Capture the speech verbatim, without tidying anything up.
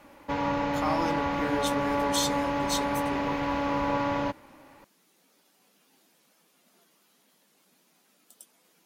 Colin appears rather sad this afternoon.